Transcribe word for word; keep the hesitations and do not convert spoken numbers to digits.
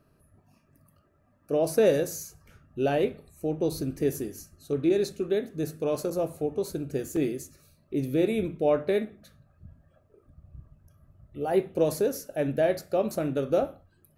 process like photosynthesis. So dear students, this process of photosynthesis is very important life process, and that comes under the